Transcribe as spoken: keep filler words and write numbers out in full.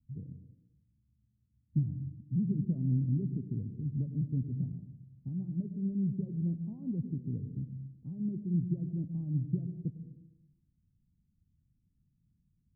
there. Now, you can tell me in this situation what you think about it. I'm not making any judgment on the situation. I'm making judgment on just the